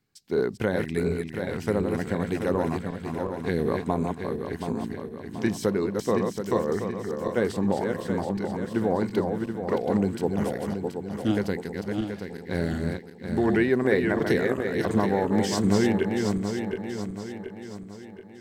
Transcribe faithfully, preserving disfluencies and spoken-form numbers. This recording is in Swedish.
prägling, föräldrarna kan vara likadana, att man visade upp för dig som barn, det var inte bra om du inte var perfekt, helt enkelt. Både genom egna beteenden, att man var missnöjd